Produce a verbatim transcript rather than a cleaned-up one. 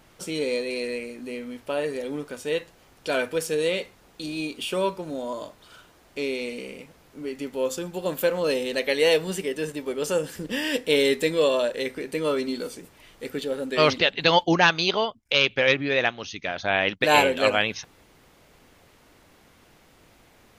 Sí, de, de, de, de mis padres, de algunos cassettes. Claro, después C D. Y yo como... Eh, tipo, soy un poco enfermo de la calidad de música y todo ese tipo de cosas. eh, tengo, eh, tengo vinilo, sí. Escucho bastante vinilo. Hostia, tengo un amigo, eh, pero él vive de la música. O sea, él, claro, él claro. organiza.